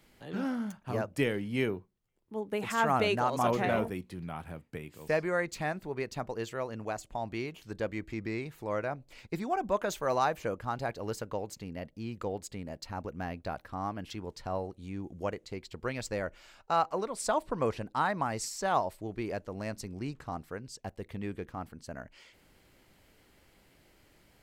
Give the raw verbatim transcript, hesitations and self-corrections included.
How yep. dare you? Well, they it's have Toronto, bagels. Not okay. No, they do not have bagels. February tenth, we'll be at Temple Israel in West Palm Beach, the W P B, Florida. If you want to book us for a live show, contact Alyssa Goldstein at e goldstein at tablet mag dot com, and she will tell you what it takes to bring us there. Uh, a little self-promotion. I myself will be at the Lansing League Conference at the Kanuga Conference Center.